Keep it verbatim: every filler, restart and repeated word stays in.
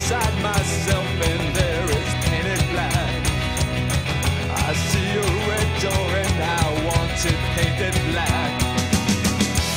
inside myself, and there is painted black. I see a red door and I want it painted black.